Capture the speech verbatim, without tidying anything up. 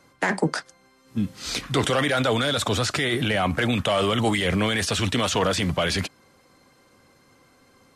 Tacuca. Doctora Miranda, una de las cosas que le han preguntado al gobierno en estas últimas horas, y me parece que